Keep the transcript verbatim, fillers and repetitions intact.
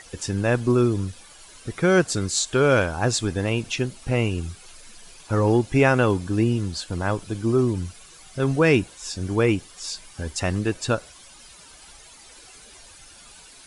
that in their bloom the curtains stir as with an ancient pain. Her old piano gleams from out the gloom, and waits and waits her tender touch.